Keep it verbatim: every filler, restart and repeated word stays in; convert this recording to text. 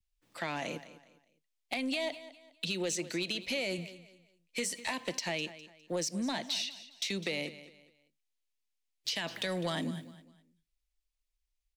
cried. And yet he was a greedy pig. His appetite was much too big. Chapter one.